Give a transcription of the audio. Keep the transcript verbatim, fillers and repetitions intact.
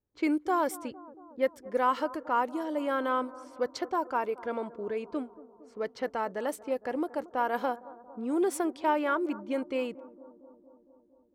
चिन्ता अस्ति यत् ग्राहककार्यालयानां स्वच्छताकार्यक्रमं पूरयितुं स्वच्छतादलस्य कर्मकर्तारः न्यूनसङ्ख्यायां विद्यन्ते इति।